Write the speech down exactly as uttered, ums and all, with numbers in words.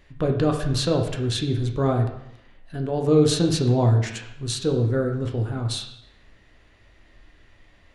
by Duff himself to receive his bride, and although since enlarged, was still a very little house.